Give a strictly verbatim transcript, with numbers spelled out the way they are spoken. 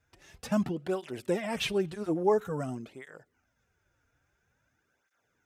temple builders. They actually do the work around here.